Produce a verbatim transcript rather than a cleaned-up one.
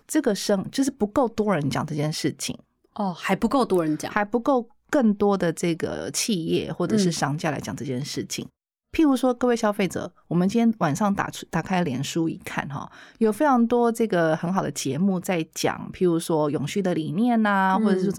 这个声就是不够多人讲这件事情哦，还不够多人讲，还不够更多的这个企业或者是商家来讲这件事情。嗯，譬如说各位消费者，我们今天晚上打出打开脸书一看哈，有非常多这个很好的节目在讲，譬如说永续的理念啊，或者是